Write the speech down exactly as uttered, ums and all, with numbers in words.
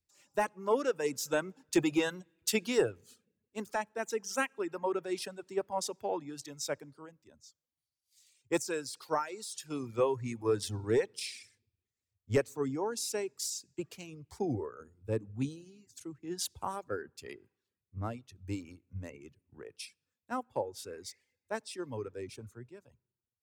That motivates them to begin to give. In fact, that's exactly the motivation that the Apostle Paul used in Second Corinthians. It says, Christ, who though he was rich, yet for your sakes became poor, that we through his poverty might be made rich. Now Paul says, that's your motivation for giving.